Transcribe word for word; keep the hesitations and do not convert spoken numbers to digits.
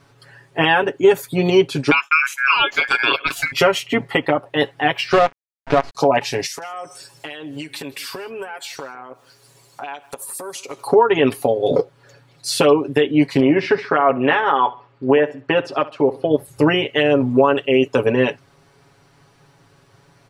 And if you need to drop, just you pick up an extra dust collection shroud, and you can trim that shroud at the first accordion fold so that you can use your shroud now with bits up to a full three and one eighth of an inch.